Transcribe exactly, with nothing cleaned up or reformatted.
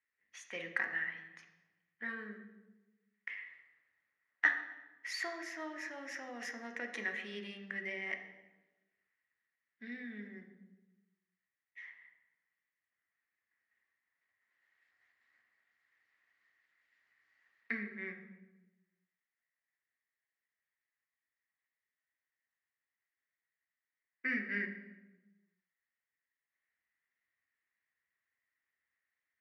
してるかな、返事。うん。あ、そうそうそうそう、その時のフィーリングで。うん。うんうん。うんうん。